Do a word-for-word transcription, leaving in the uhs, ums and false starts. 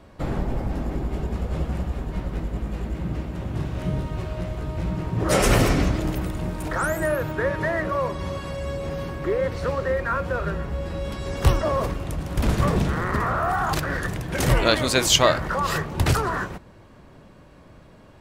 Keine Bewegung! Geh zu den anderen! Ja, ich muss jetzt schauen.